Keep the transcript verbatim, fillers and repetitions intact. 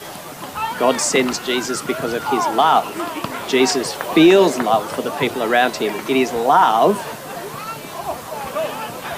God sends Jesus because of his love. Jesus feels love for the people around him. It is love